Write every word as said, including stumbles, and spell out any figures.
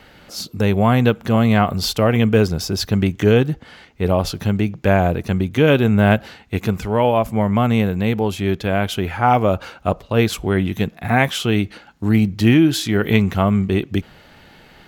They wind up going out and starting a business. This can be good. It also can be bad. It can be good in that it can throw off more money and enables you to actually have a, a place where you can actually reduce your income be, be,